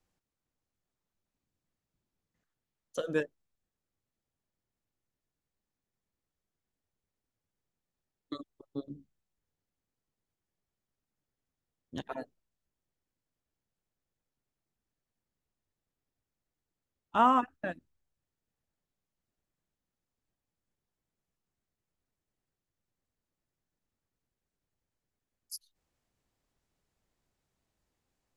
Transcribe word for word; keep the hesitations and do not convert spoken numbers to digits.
Tabii. Hı hı. Evet. Aa, evet.